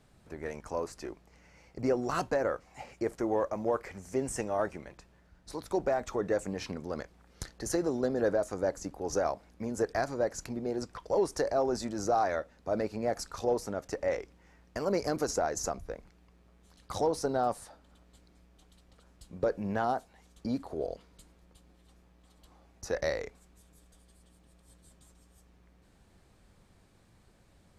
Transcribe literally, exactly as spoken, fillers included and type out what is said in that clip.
they're getting close to. It'd be a lot better if there were a more convincing argument. So let's go back to our definition of limit. To say the limit of f of x equals L means that f of x can be made as close to L as you desire by making x close enough to A. And let me emphasize something. Close enough, but not equal to A.